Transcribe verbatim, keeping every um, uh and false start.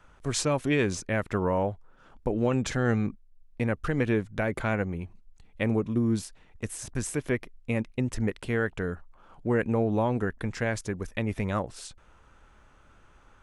For self is, after all, but one term in a primitive dichotomy, and would lose its specific and intimate character were it no longer contrasted with anything else.